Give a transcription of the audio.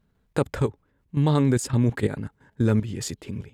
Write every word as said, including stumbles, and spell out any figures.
ꯇꯞꯊꯧ꯫ ꯃꯥꯡꯗ ꯁꯥꯃꯨ ꯀꯌꯥꯅ ꯂꯝꯕꯤ ꯑꯁꯤ ꯊꯤꯡꯂꯤ꯫